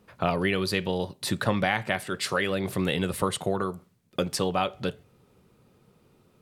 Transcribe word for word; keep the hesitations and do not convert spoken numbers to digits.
Uh, Reno was able to come back after trailing from the end of the first quarter until about the